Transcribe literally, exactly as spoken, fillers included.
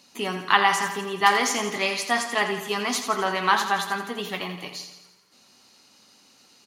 a las afinidades entre estas tradiciones por lo demás bastante diferentes.